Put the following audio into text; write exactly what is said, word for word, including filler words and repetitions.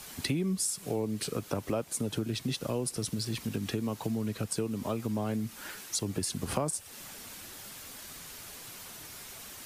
Teams und äh, da bleibt es natürlich nicht aus, dass man sich mit dem Thema Kommunikation im Allgemeinen so ein bisschen befasst.